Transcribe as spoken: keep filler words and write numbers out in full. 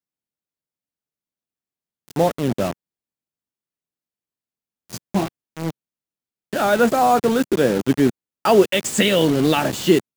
More income. Yeah, that's all I can listen to because I would excel in a lot of shit